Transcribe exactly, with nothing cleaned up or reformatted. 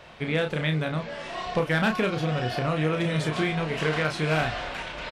Tremenda, ¿no? Porque además creo que se lo merece, ¿no? Yo lo dije en ese tuit, ¿no? Que creo que la ciudad